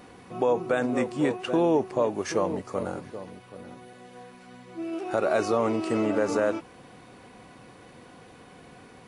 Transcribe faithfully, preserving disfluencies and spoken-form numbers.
با بندگی تو پاگشا می کنم. هر اذانی که می وزد